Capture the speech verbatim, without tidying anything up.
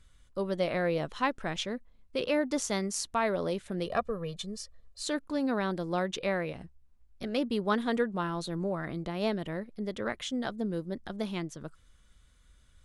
Over the area of high pressure, the air descends spirally from the upper regions, circling around a large area. It may be one hundred miles or more in diameter in the direction of the movement of the hands of a